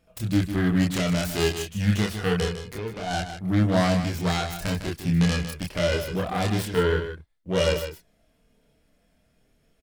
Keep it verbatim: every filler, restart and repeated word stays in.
to do for your retail message. You just heard it. Go back, rewind these last ten, fifteen minutes, because what I just heard was